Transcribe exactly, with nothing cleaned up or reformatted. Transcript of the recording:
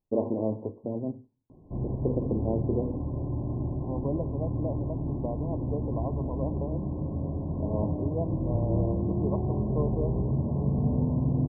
رحنا هنفك فعلا الثقة في العاصبة. هو بقول لك هناك لا هناك بعدها بداية العظمة بقى فاهم؟ اه هي اللي رحنا مستوى تاني